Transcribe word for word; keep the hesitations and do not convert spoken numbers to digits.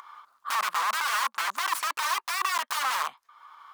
அது வண்டியில ஒவ்வொரு சீட்லயும் டிவி இருக்காங்க.